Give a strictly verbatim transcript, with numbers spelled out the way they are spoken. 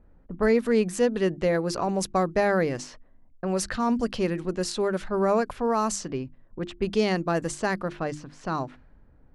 The bravery exhibited there was almost barbarous, and was complicated with a sort of heroic ferocity which began by the sacrifice of self.